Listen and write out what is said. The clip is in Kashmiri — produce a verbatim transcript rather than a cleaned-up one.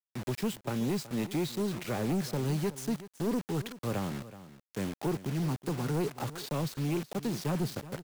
بہٕ چھُس پننِس نیٚچوۍ سٕنٛز ڈرایونگ صلٲحیت سۭتۍ پوٗرٕ پٲٹھۍ حٲران۔ تٔمۍ کوٚر کُنہِ مدتہٕ ورٲے اکھ ساس میل کھۄتہٕ زیادٕ سفر۔